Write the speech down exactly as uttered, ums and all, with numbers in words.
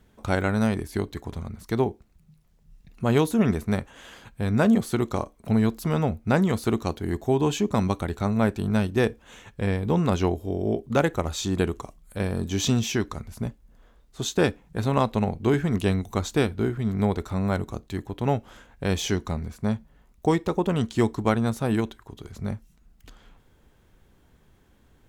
変えられないですよっていうことなんですけど、まあ要するにですね、えー、何をするか、このよっつめの何をするかという行動習慣ばかり考えていないで、えー、どんな情報を誰から仕入れるか、えー、受信習慣ですね。そしてその後のどういうふうに言語化してどういうふうに脳で考えるかっていうことの、えー、習慣ですね。こういったことに気を配りなさいよということですね。